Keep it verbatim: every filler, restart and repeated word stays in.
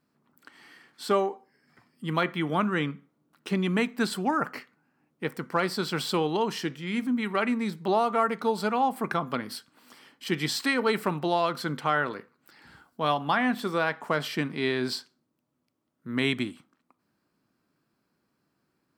So you might be wondering, can you make this work? If the prices are so low, should you even be writing these blog articles at all for companies? Should you stay away from blogs entirely? Well, my answer to that question is maybe.